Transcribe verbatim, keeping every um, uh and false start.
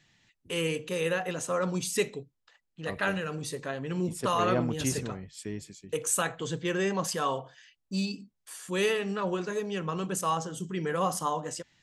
eh, que era, el asado era muy seco y la Ok. carne era muy seca. Y a mí no me Y se gustaba la perdía comida muchísimo. seca. y- Sí, sí, sí. Exacto, se pierde demasiado. Y fue en una vuelta que mi hermano empezaba a hacer sus primeros asados, que hacía